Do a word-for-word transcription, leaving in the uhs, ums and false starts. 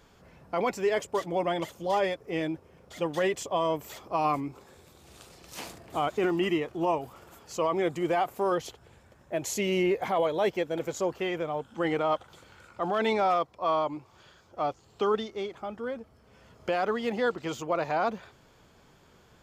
I went to the expert mode, but I'm going to fly it in the rates of um, uh, intermediate, low. So I'm going to do that first and see how I like it. Then if it's okay, then I'll bring it up. I'm running a, um, a thirty-eight hundred battery in here because this is what I had.